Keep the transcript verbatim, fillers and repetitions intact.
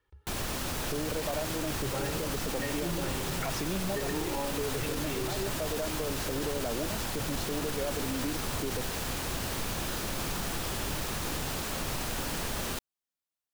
Estoy reparando una insuficiencia que se comprende. Asimismo, también el mayo está operando el seguro de lagunas, que es un seguro que va a permitir que